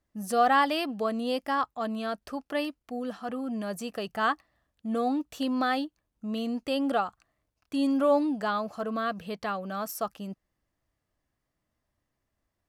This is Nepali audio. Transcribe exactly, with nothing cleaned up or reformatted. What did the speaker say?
जराले बनिएका अन्य थुप्रै पुलहरू नजिकैका नोङथिम्माई, मिन्तेङ र तिन्रोङ गाउँहरूमा भेट्टाउन सकिन्छ।